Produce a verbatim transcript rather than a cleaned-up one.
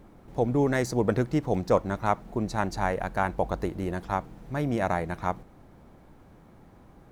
ผมดูในสมุดบันทึกที่ผมจดนะครับคุณชาญชัยอาการปกติดีนะครับไม่มีอะไรนะครับ